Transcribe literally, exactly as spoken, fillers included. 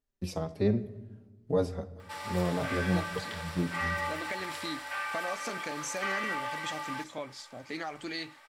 ساعتين وازهق، اللي هو لا لازم اخلص من البيت. انا بكلم فيه. فانا اصلا كانسان يعني ما بحبش اقعد في البيت خالص، فهتلاقيني على طول ايه